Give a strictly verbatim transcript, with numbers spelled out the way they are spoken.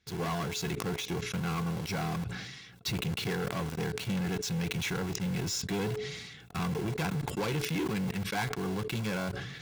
as well. Our city clerks do a phenomenal job taking care of their candidates and making sure everything is good. Um, but we've gotten quite a few. And in fact, we're looking at a